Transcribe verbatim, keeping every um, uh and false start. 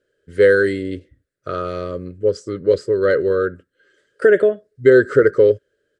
very um, what's the what's the right word? Critical. Very critical